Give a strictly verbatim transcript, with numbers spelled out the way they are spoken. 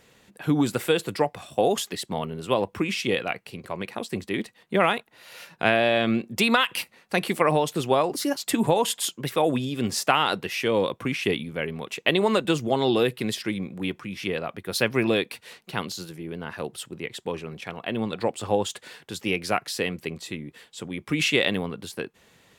who was the first to drop a horse this morning as well. Appreciate that, King Comic. How's things, dude? You all right? Um, D-Mac, thank you for a host as well. See, that's two hosts before we even started the show. Appreciate you very much. Anyone that does want to lurk in the stream, we appreciate that, because every lurk counts as a view, and that helps with the exposure on the channel. Anyone that drops a host does the exact same thing too. So we appreciate anyone that does that.